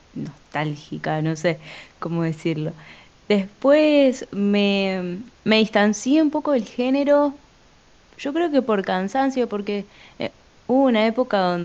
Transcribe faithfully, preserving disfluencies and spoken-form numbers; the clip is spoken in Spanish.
nostálgica, no sé cómo decirlo. Después me, me distancié un poco del género, yo creo que por cansancio, porque eh, hubo una época